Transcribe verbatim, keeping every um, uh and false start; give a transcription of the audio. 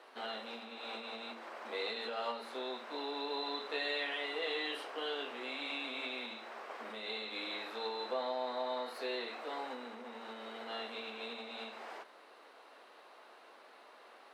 नहीं मेरा सुकूत इश्क भी मेरी ज़ुबान से कम नहीं।